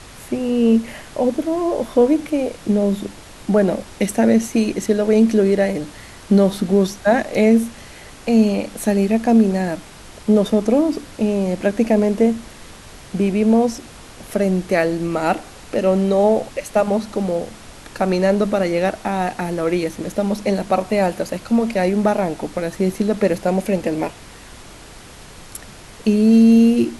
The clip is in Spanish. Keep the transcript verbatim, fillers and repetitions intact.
Sí, otro hobby que nos, bueno, esta vez sí, sí lo voy a incluir a él, nos gusta es eh, salir a caminar. Nosotros eh, prácticamente vivimos frente al mar, pero no estamos como caminando para llegar a, a la orilla, sino estamos en la parte alta, o sea, es como que hay un barranco, por así decirlo, pero estamos frente al mar. Y